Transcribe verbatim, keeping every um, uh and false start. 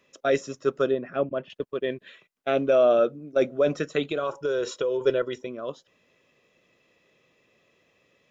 spices to put in, how much to put in, and uh, like when to take it off the stove and everything else.